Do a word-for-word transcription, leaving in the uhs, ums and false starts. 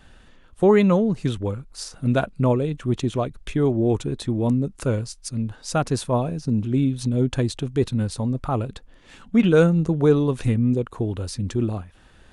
For in all his works, and that knowledge which is like pure water to one that thirsts, and satisfies, and leaves no taste of bitterness on the palate, we learn the will of him that called us into life.